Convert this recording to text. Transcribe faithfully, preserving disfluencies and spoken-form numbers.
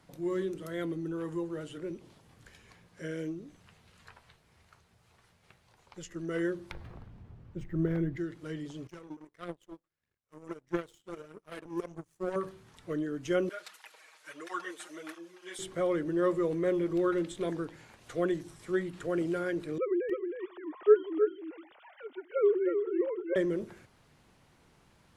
Williams. I am a Monroeville resident. And Mister Mayor, Mister Manager, ladies and gentlemen of council, I want to address uh, item number four on your agenda, an ordinance of the municipality of Monroeville, amended ordinance number twenty-three twenty-nine to eliminate payment